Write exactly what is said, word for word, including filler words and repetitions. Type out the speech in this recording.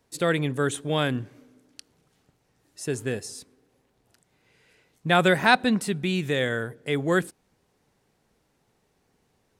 starting in verse one, says this. Now there happened to be there a worth